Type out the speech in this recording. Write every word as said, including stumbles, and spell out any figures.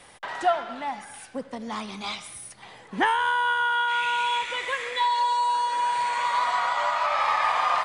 Don't mess with the lioness. No!